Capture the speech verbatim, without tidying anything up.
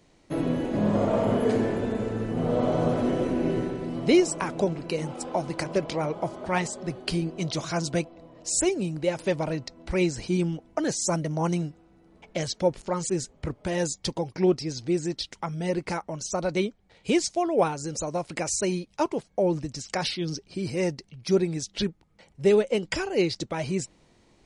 These are congregants of the Cathedral of Christ the King in Johannesburg, singing their favorite praise hymn on a Sunday morning. As Pope Francis prepares to conclude his visit to America on Saturday, his followers in South Africa say out of all the discussions he had during his trip, they were encouraged by his